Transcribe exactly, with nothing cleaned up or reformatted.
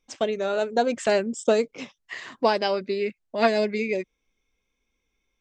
It's funny though. That that makes sense. Like why that would be why that would be like